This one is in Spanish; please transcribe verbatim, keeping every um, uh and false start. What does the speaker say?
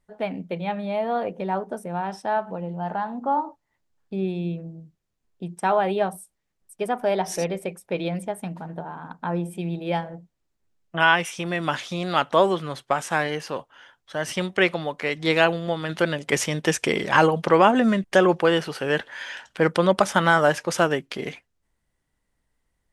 ten- tenía miedo de que el auto se vaya por el barranco y, y chau, adiós. Así que esa fue de las peores experiencias en cuanto a, a visibilidad. Ay, sí, me imagino, a todos nos pasa eso. O sea, siempre como que llega un momento en el que sientes que algo, probablemente algo puede suceder, pero pues no pasa nada, es cosa de que